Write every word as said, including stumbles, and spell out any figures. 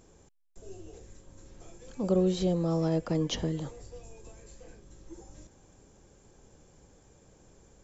грузия малая кончали